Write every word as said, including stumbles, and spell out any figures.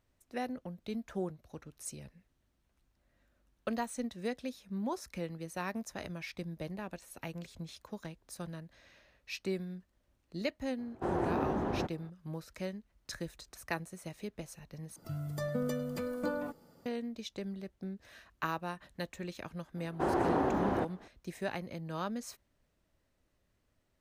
werden und den Ton produzieren. Und das sind wirklich Muskeln. Wir sagen zwar immer Stimmbänder, aber das ist eigentlich nicht korrekt, sondern Stimmlippen oder auch Stimmmuskeln trifft das Ganze sehr viel besser, denn es die Stimmlippen, aber natürlich auch noch mehr Muskeln drumherum, die für ein enormes